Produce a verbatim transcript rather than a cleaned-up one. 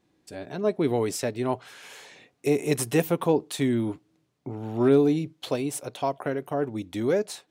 And like we've always said, you know, it, it's difficult to really place a top credit card. We do it,